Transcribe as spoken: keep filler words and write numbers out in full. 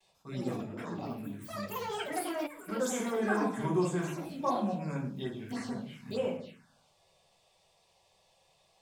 교도소에 대해서 교도소에서 호박 먹는 얘기를 했어요. 예.